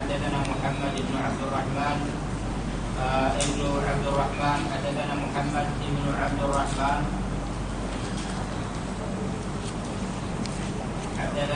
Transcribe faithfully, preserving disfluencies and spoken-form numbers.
حدثنا محمد بن عبد الرحمن ابن عبد الرحمن حدثنا محمد بن عبد الرحمن